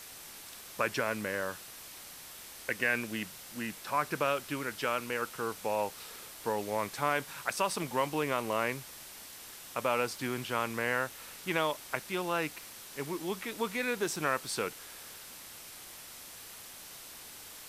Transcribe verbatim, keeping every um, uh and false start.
by John Mayer. Again, we we talked about doing a John Mayer curveball for a long time. I saw some grumbling online about us doing John Mayer. You know, I feel like, and we'll get, we'll get into this in our episode.